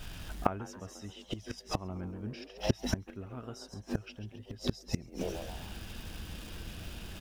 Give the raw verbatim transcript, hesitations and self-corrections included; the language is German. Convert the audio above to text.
Alles, was sich dieses Parlament wünscht, ist ein klares und verständliches System.